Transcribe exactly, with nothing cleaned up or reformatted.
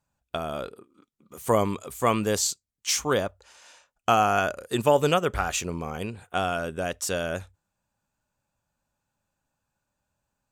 uh, from from this trip uh, involved another passion of mine uh, that uh,